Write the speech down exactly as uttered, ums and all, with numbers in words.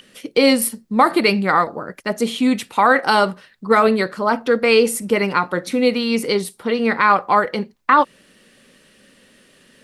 is marketing your artwork. That's a huge part of growing your collector base, getting opportunities, is putting your out art in out